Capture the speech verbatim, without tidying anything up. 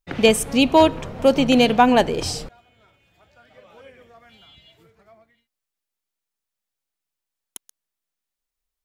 Desk report, প্রতিদিনের বাংলাদেশ।